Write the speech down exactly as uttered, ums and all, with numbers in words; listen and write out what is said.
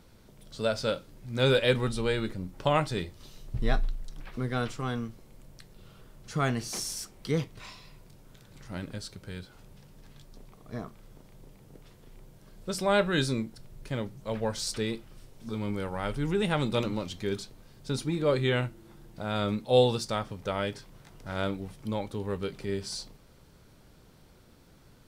So that's it. Now that Edward's away, we can party. Yep. We're gonna try and try and escape. Try and escapade. Yeah. This library is in kind of a worse state than when we arrived. We really haven't done it much good. Since we got here, um, all the staff have died. Um, we've knocked over a bookcase.